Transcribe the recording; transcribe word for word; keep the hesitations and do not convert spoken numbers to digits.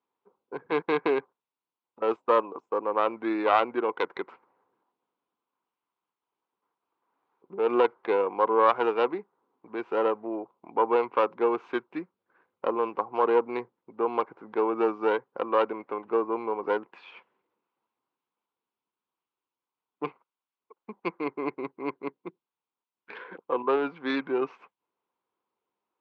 استنى، استنى أنا عندي عندي نكت كده. بيقول لك مرة واحد غبي بيسأل أبوه: بابا ينفع أتجوز ستي؟ قال له: أنت حمار يا ابني، دي أمك هتتجوزها إزاي؟ قال له: عادي، ما أنت متجوز أمي وما زعلتش. والله مش بإيدي يا اسطى.